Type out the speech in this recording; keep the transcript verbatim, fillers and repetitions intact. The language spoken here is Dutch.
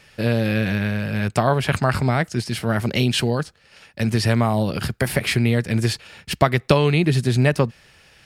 uh, tarwe zeg maar gemaakt. Dus het is maar van één soort. En het is helemaal geperfectioneerd. En het is spaghettoni, dus het is net wat